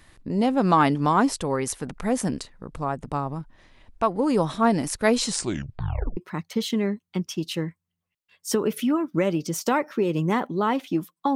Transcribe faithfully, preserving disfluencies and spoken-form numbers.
"Never mind my stories for the present," replied the barber, "but will your highness graciously..." Practitioner and teacher. So if you're ready to start creating that life you've